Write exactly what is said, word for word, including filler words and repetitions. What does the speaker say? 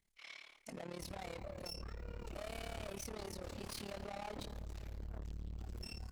É da mesma época. É, isso mesmo, que tinha do Aladdin.